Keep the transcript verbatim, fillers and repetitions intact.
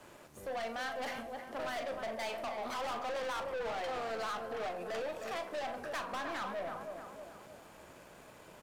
สวยมากเลยทำไมถึงบันไดตกเอาเราก็เลยลาป่วยเออลาป่วยแล้วแค่เดือนมันก็กลับบ้านหาหมอ